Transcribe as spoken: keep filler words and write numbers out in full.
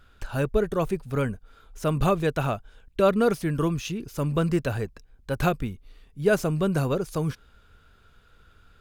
hypertrophic व्रण संभाव्यतः Turner सिंड्रोमशी संबंधित आहेत, तथापि, या संबंधावर संश